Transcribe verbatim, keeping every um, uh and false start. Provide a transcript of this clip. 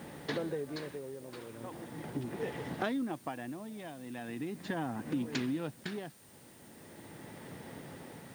Totalmente tiene este gobierno por delante. ¿Hay una paranoia de la derecha y que vio espías